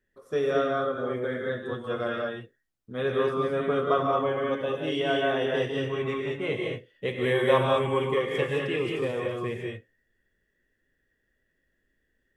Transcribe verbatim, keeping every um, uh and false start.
से यार मूवी का इंटरेस्ट बहुत जगह है। मेरे दोस्त ने मेरे को एक बार मूवी में बताई थी, यार यार ऐसे मूवी देखी थी, एक वेगा मूवी बोल के वेबसाइट थी, उससे उससे